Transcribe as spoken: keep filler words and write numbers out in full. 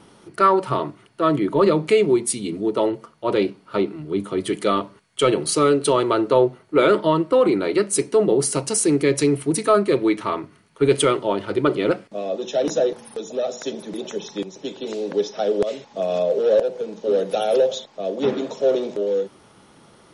交談，但如果有機會自然互動，我哋係唔會拒絕㗎。張榮湘再問到兩岸多年嚟一直都冇實質性嘅政府之間嘅會談，佢嘅障礙係啲乜嘢呢？ Uh, the Chinese side does not seem to be interested in speaking with Taiwan, uh, or open for dialogues. Uh, we have been calling for